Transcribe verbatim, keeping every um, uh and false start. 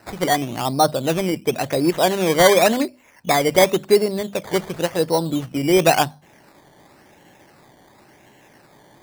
في الانمي عامة لازم تبقى كيف انمي وغاوي انمي، بعد كده تبتدي ان انت تخش في رحلة ون بيس دي. ليه بقى؟